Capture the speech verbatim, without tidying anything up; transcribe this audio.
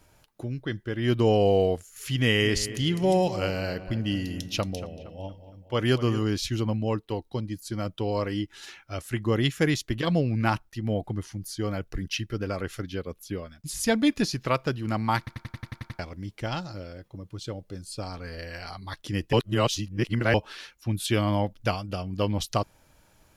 Comunque in periodo fine estivo, eh, quindi diciamo un periodo dove si usano molto condizionatori, eh, frigoriferi. Spieghiamo un attimo come funziona il principio della refrigerazione. Essenzialmente si tratta di una macchina termica, eh, come possiamo pensare a macchine termiche, funzionano da, da, da uno stato